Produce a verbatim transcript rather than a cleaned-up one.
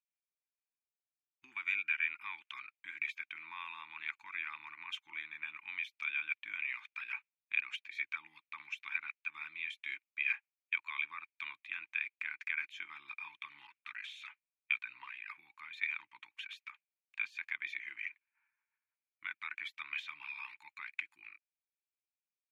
Uwe Wilderin auton, yhdistetyn maalaamon ja korjaamon maskuliininen omistaja ja työnjohtaja, edusti sitä luottamusta herättävää miestyyppiä, joka oli varttunut jänteikkäät kädet syvällä auton moottorissa, joten Maija huokaisi helpotuksesta. Tässä kävisi hyvin. Me tarkistamme samalla, onko kaikki kun...